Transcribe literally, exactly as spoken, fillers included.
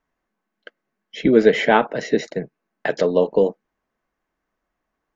She was a shop assistant at the local